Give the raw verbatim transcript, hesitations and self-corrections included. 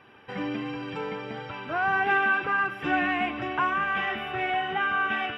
But I'm afraid I feel like